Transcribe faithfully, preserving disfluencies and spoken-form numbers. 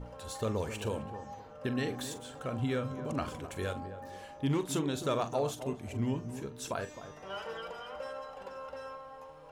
Das ist der Leuchtturm. Demnächst kann hier übernachtet werden. Die Nutzung ist aber ausdrücklich nur für zwei